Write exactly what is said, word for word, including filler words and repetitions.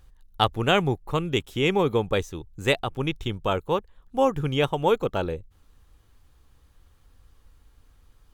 আপোনাৰ মুখখন দেখিয়েই মই গম পাইছোঁ যে আপুনি থীম পাৰ্কত বৰ ধুনীয়া সময় কটালে